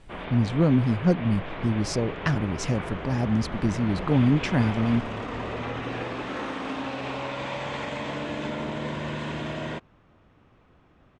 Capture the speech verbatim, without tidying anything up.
In his room, he hugged me. He was so out of his head for gladness because he was going traveling.